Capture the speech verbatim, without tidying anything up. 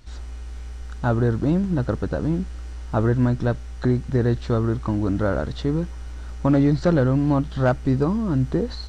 abrir B I M, la carpeta B I M, abrir MyClap, clic derecho, abrir con WinRAR Archiver. Bueno, yo instalaré un mod rápido antes